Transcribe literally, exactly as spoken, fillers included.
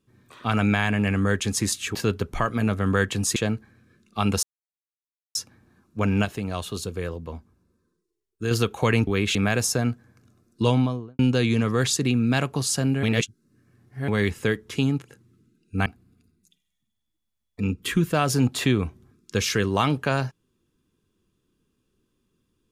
on a man in an emergency situation to the Department of Emergency on the when nothing else was available. This is according to Weishi Medicine, Loma Linda University Medical Center, January thirteenth, in two thousand two, the Sri Lanka